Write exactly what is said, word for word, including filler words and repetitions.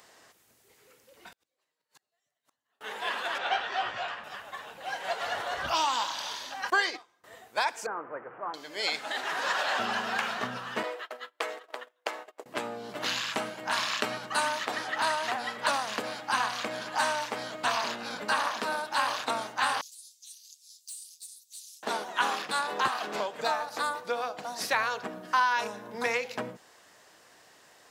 Ah, free! That sounds like a song to me. That's the sound I make.